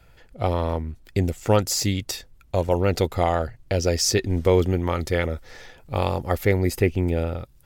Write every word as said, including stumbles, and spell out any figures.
um, in the front seat of a rental car as I sit in Bozeman, Montana. Um, our family's taking a,